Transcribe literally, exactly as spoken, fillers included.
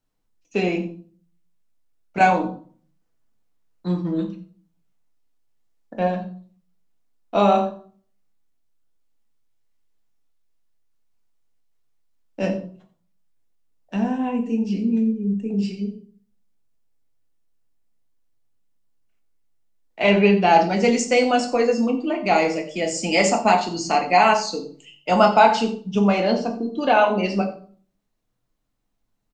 Sei. Para um. Uhum. É. Ó, é. Ah, entendi, entendi. É verdade, mas eles têm umas coisas muito legais aqui, assim. Essa parte do Sargaço é uma parte de uma herança cultural mesmo.